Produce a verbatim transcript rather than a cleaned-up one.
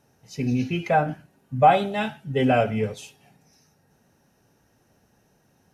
significan "vaina de labios".